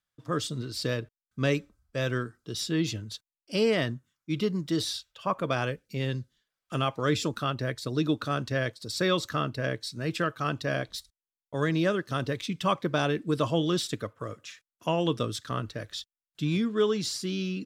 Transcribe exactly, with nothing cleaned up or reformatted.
the person that said, make better decisions. And you didn't just talk about it in an operational context, a legal context, a sales context, an H R context, or any other context. You talked about it with a holistic approach, all of those contexts. Do you really see